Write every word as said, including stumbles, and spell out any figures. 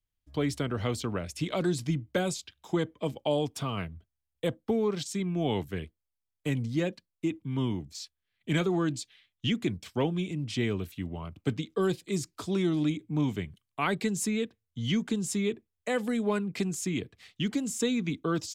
placed under house arrest, he utters the best quip of all time. Eppur si muove. And yet it moves. In other words, you can throw me in jail if you want, but the earth is clearly moving. I can see it. You can see it. Everyone can see it. You can say the earth's